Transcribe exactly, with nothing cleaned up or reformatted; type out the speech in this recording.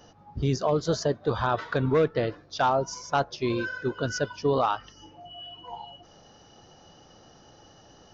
He is also said to have converted Charles Saatchi to conceptual art.